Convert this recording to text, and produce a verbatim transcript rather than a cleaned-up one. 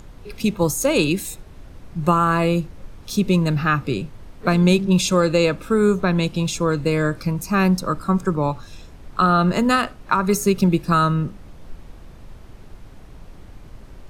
people safe by keeping them happy, by making sure they approve, by making sure they're content or comfortable. Um, and that obviously can become